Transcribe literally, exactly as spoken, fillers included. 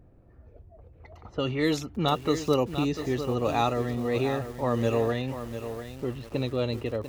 So here's not this little piece, here's the little outer ring right here, or a middle ring. We're just going to go ahead and get our